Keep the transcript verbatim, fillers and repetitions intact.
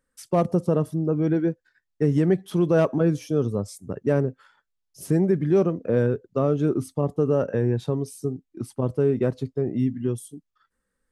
Isparta tarafında böyle bir e, yemek turu da yapmayı düşünüyoruz aslında. Yani seni de biliyorum. E, daha önce Isparta'da e, yaşamışsın. Isparta'yı gerçekten iyi biliyorsun.